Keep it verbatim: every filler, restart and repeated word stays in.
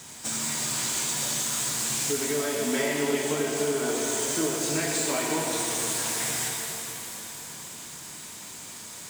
So we go ahead and manually put it through, through its next cycle.